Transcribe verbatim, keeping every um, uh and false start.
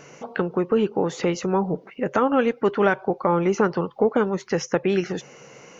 rohkem kui põhikoosseisu mahub ja Tauno lipu tulekuga on lisandunud kogemust ja stabiilsust.